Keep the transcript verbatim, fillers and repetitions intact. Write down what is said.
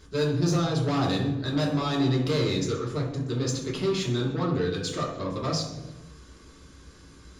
Then his eyes widened and met mine in a gaze that reflected the mystification and wonder that struck both of us.